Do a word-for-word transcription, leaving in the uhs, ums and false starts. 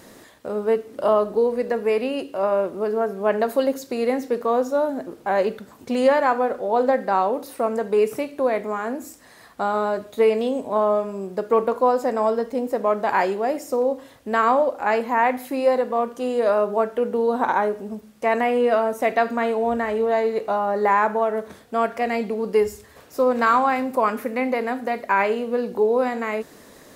uh, with uh, go with a very uh, was, was wonderful experience, because uh, uh, it clear our all the doubts from the basic to advanced uh, training, um, the protocols and all the things about the I U I. So now I had fear about ki, uh, what to do. I, can I uh, set up my own I U I uh, lab or not? Can I do this? So now I am confident enough that I will go and I